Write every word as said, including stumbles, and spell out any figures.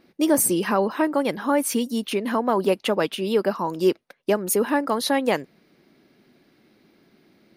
呢個時候，香港人開始以轉口貿易作為主要嘅行業，有唔少香港商人